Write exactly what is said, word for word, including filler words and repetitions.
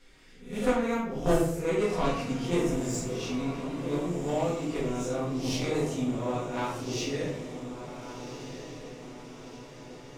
میتونم بگم حفره تاکتیکی تیمیست کشی یا اون واقعی که به نظرم مشکل تیم‌ها رفت بشه